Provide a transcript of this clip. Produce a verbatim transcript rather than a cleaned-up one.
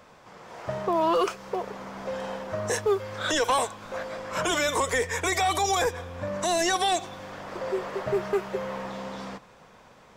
叶芳，你免客气，你甲我讲话。嗯，叶芳。